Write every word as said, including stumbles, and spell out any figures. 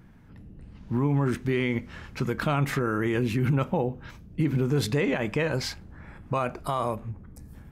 Rumors being to the contrary, as you know, even to this day, I guess. But uh,